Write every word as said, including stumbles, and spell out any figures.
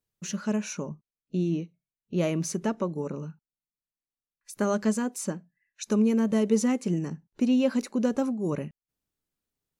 уж и хорошо, и я им сыта по горло. Стало казаться, что мне надо обязательно переехать куда-то в горы.